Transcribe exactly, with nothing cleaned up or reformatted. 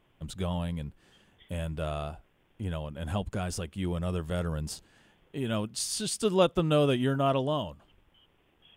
going and and uh, you know and, and help guys like you and other veterans. You know, just to let them know that you're not alone.